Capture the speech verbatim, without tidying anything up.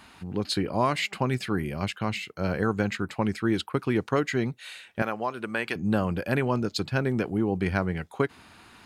let's see, Osh twenty-three, Oshkosh uh, AirVenture twenty-three is quickly approaching, and I wanted to make it known to anyone that's attending that we will be having a quick